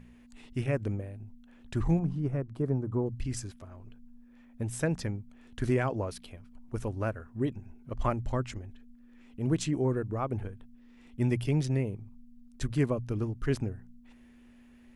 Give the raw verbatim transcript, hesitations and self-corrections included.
He had the man, to whom he had given the gold pieces found, and sent him to the outlaws' camp with a letter written upon parchment, in which he ordered Robin Hood, in the king's name, to give up the little prisoner